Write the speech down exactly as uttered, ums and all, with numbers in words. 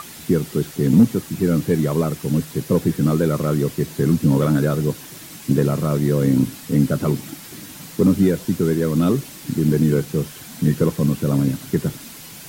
Cierto es que muchos quisieran ser y hablar como este profesional de la radio, que es el último gran hallazgo de la radio en, en Cataluña. Buenos días, Tito de Diagonal. Bienvenido a estos micrófonos de la mañana. ¿Qué tal?